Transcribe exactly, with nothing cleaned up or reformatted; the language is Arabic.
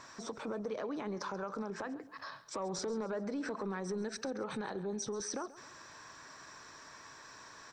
الصبح بدري قوي، يعني اتحركنا الفجر فوصلنا بدري، فكنا عايزين نفطر. رحنا البان سويسرا